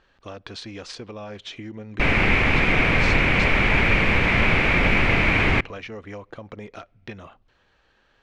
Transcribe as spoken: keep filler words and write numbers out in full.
Glad to see a civilized human being. Pleasure of your company at dinner.